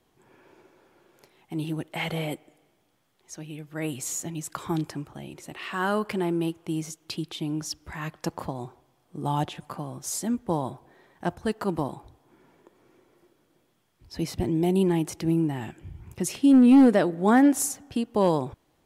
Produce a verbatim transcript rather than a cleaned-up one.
And he would edit. So he'd erase and he's contemplate. He said, how can I make these teachings practical, logical, simple, applicable? So he spent many nights doing that. Because he knew that once people